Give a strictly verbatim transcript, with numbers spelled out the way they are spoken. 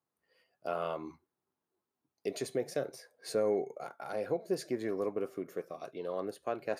Um, it just makes sense. So I hope this gives you a little bit of food for thought. You know, on this podcast,